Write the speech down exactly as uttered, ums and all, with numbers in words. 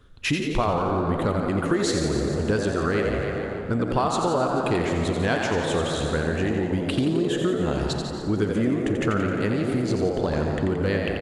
Cheap power will become increasingly a desideratum, and the possible applications of natural sources of energy will be keenly scrutinized with a view to turning any feasible plan to advantage.